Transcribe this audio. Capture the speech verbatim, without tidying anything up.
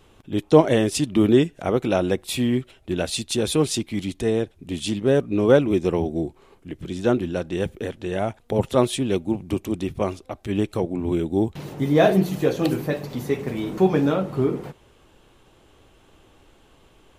Le ton est ainsi donné avec la lecture de la situation sécuritaire de Gilbert Noël Ouedraogo, le président de l'A D F R D A, portant sur les groupes d'autodéfense appelés Kaguluego. Il y a une situation de fait qui s'est créée. Il faut maintenant que